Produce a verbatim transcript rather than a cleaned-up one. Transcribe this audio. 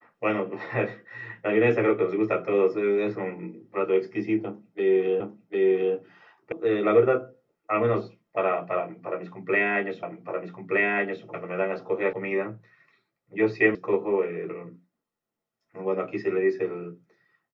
Bueno, la vienesa creo que nos gusta a todos, es, es un plato exquisito. Eh, eh, eh, la verdad, al menos para, para, para mis cumpleaños, para, para mis cumpleaños, o cuando me dan a escoger comida, yo siempre escojo el, bueno, aquí se le dice el,